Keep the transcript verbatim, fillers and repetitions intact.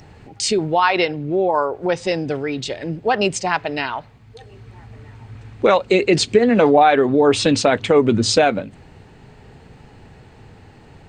to widen war within the region. What needs to happen now? Well, it, it's been in a wider war since October the seventh.